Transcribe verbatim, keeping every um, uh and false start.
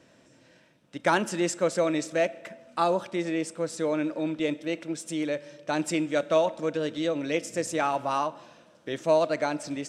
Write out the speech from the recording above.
Die ganze Diskussion ist weg, auch diese Diskussionen um die Entwicklungsziele. Dann sind wir dort, wo die Regierung letztes Jahr war, bevor der ganzen